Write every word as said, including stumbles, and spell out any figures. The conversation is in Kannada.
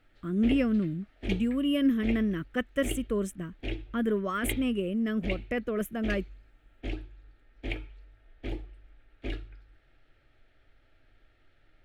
ಅಂಗ್ಡಿಯವ್ನು ಡ್ಯೂರಿಯನ್ ಹಣ್ಣನ್ನ ಕತ್ತರ್ಸಿ ತೋರ್ಸ್ದ. ಅದ್ರ್ ವಾಸ್ನೆಗೆ ನಂಗ್ ಹೊಟ್ಟೆ ತೊಳಸ್ದಂಗಾಯ್ತು.